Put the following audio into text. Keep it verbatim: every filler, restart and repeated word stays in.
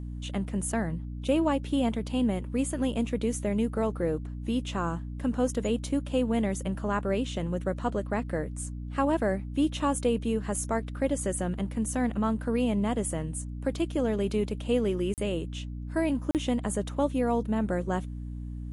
and concern. J Y P Entertainment recently introduced their new girl group, V-Cha, composed of A two K winners in collaboration with Republic Records. However, V-Cha's debut has sparked criticism and concern among Korean netizens, particularly due to Kaylee Lee's age. Her inclusion as a twelve-year-old member left